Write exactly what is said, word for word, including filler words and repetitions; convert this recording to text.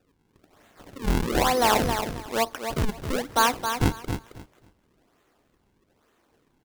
Hello, welcome to the